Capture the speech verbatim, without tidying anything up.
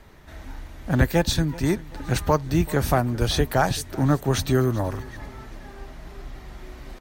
En aquest sentit, es pot dir que fan de ser cast una qüestió d'honor.